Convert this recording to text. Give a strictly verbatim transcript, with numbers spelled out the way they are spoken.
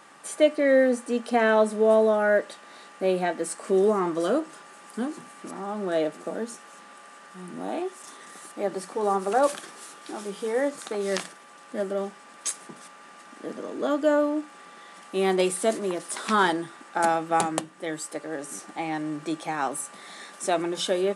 stickers, decals, wall art. They have this cool envelope. Oh, wrong way, of course. Wrong way. They have this cool envelope over here. It's their, their little their little logo. And they sent me a ton of um, their stickers and decals. So I'm going to show you